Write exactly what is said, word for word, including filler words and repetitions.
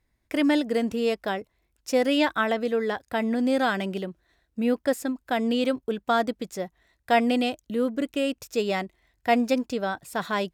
Lacrimal ഗ്രന്ഥിയേക്കാൾ ചെറിയ അളവിലുള്ള കണ്ണുനീർ ആണെങ്കിലും മ്യൂക്കസും കണ്ണീരും ഉൽപ്പാദിപ്പിച്ച് കണ്ണിനെ ലൂബ്രിക്കേറ്റ് ചെയ്യാൻ കൺജങ്ക്റ്റിവ സഹായിക്കുന്നു.